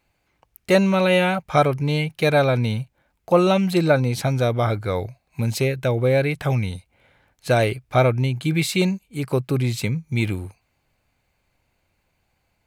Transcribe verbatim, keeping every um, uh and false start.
तेनमालाया भारतनि केरालानि कल्लाम जिल्लानि सानजा बाहागोआव मोनसे दावबायारि थावनि, जाय भारतनि गिबिसिन इक'टुरिस्म मिरु।